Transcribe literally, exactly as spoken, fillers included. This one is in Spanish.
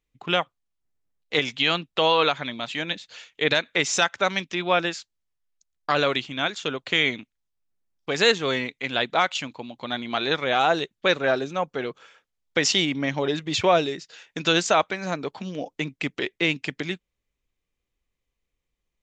película, el guión, todas las animaciones eran exactamente iguales a la original, solo que, pues eso, en, en live action, como con animales reales, pues reales no, pero pues sí, mejores visuales. Entonces estaba pensando como en qué, pe- en qué película